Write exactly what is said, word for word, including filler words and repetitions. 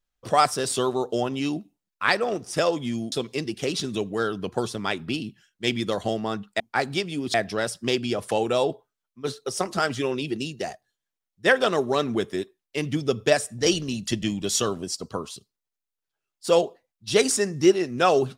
process server on you, I don't tell you some indications of where the person might be. Maybe their home on, I give you his address, maybe a photo. But sometimes you don't even need that. They're going to run with it and do the best they need to do to service the person. So Jason didn't know